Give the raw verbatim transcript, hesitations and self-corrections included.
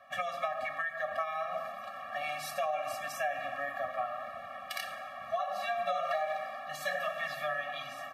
close back your breaker pan and you install this beside your breaker pan. Once you've done that, the setup is very easy.